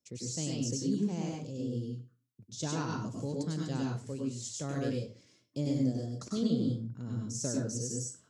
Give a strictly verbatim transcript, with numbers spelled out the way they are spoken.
saying. So you had a job, a full-time job before you started in the cleaning um, services.